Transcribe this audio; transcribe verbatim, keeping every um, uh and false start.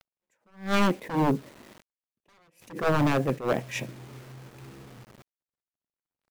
trying to get us to go another direction.